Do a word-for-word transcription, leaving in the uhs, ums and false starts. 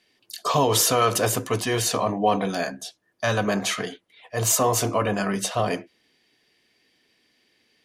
Cole served as a producer on "Wonderland", "Elementary", and "Songs in Ordinary Time".